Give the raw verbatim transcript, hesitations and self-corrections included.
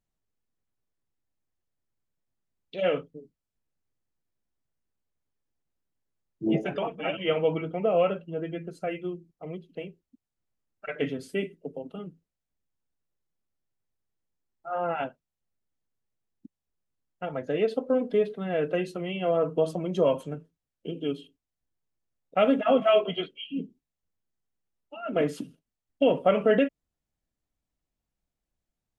É, isso é tão velho e é um bagulho tão da hora que já devia ter saído há muito tempo. Será que é G C que ficou faltando? Ah, ah, mas aí é só por um texto, né? Até isso também ela gosta muito de off, né? Meu Deus. Tá legal já o videozinho. Ah, mas, pô, para não perder